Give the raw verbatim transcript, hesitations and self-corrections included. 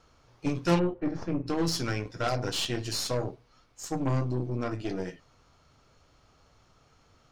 Então ele sentou-se na entrada cheia de sol, fumando o narguilé.